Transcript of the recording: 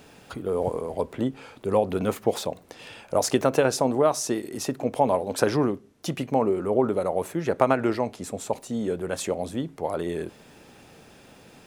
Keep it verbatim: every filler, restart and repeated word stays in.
le repli de l'ordre de neuf pour cent. Alors, ce qui est intéressant de voir, c'est essayer de comprendre. Alors, donc, ça joue le, typiquement le, le rôle de valeur refuge. Il y a pas mal de gens qui sont sortis de l'assurance vie pour aller